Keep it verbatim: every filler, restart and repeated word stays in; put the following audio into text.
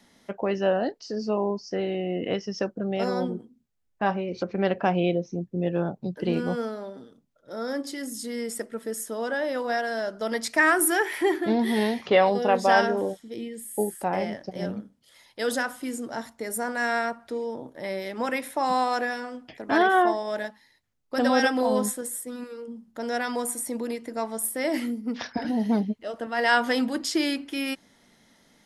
coisa antes ou você, esse é seu primeiro An- carreira, sua primeira carreira, assim, primeiro emprego? não, antes de ser professora, eu era dona de casa. Uhum, que é um Eu já trabalho full fiz, time é, também. eu, eu já fiz artesanato, é, morei fora, trabalhei Ah, fora. você Quando eu era morou onde? moça, assim, quando eu era moça, assim, bonita igual você, eu trabalhava em boutique.